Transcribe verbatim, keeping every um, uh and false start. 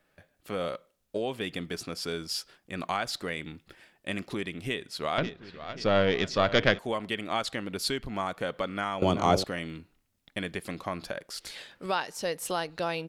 for all vegan businesses in ice cream, and including his, right? His, right? So it's like, okay, cool, I'm getting ice cream at the supermarket, but now I want ice cream in a different context. Right, so it's like going